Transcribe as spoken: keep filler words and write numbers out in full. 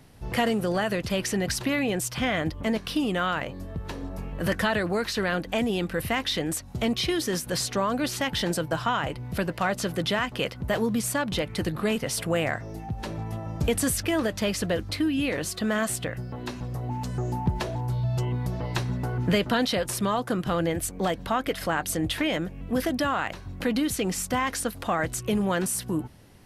Cutting the leather takes an experienced hand and a keen eye. The cutter works around any imperfections and chooses the stronger sections of the hide for the parts of the jacket that will be subject to the greatest wear. It's a skill that takes about two years to master. They punch out small components like pocket flaps and trim with a die, producing stacks of parts in one swoop.